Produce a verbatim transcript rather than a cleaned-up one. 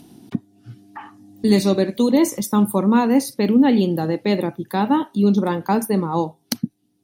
Les obertures estan formades per una llinda de pedra picada i uns brancals de maó.